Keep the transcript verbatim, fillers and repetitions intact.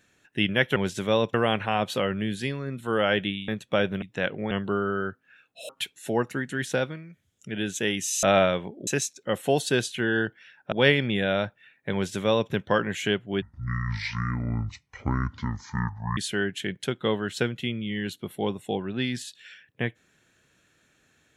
The nectar was developed around hops, our New Zealand variety, by the that number four three three seven. It is a, uh, sist- a full sister, uh, Waimea, and was developed in partnership with New Zealand's Plaintiff Food Research and took over seventeen years before the full release. Nectar